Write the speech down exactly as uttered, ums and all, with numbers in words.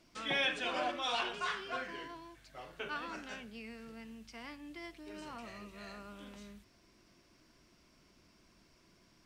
Honor you intended lover.